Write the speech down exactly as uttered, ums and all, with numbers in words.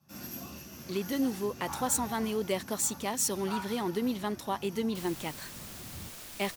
Les deux nouveaux A trois cent vingt Neo d'Air Corsica seront livrés en deux mille vingt-trois et deux mille vingt-quatre. Air